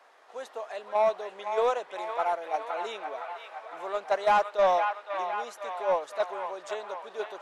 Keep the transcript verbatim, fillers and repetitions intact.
Questo è il modo migliore per imparare l'altra lingua. Il volontariato linguistico sta coinvolgendo più di